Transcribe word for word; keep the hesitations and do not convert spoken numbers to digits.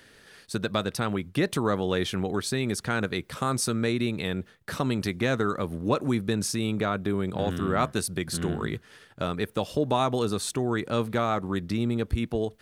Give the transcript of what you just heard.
so that by the time we get to Revelation, what we're seeing is kind of a consummating and coming together of what we've been seeing God doing all mm. throughout this big story. Mm. Um, if the whole Bible is a story of God redeeming a people,